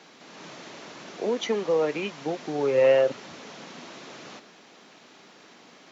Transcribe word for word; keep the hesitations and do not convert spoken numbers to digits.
Учим говорить букву «Р».